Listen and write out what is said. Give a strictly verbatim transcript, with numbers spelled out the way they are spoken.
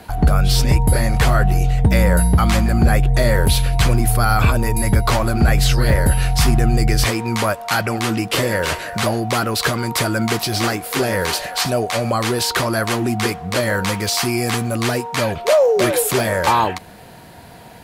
Gun, snake, band, Cardi, air, I'm in them Nike Airs. twenty-five hundred, nigga, call them Nikes rare. See them niggas hating, but I don't really care. Gold bottles coming, tell them bitches light flares. Snow on my wrist, call that Rolly Big Bear. Niggas see it in the light, go, Ric Flair. Ow.